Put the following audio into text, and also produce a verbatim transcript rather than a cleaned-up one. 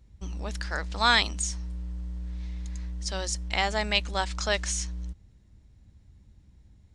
with curved lines. So as, as I make left clicks